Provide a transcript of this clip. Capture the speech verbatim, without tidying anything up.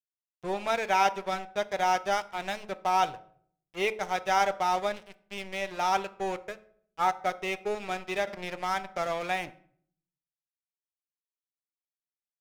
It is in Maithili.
तोमर राजवंशक राजा अनंगपाल एक हजार बावन ईस्वी में लालकोट आ कतेको मंदिरक निर्माण करौलनि।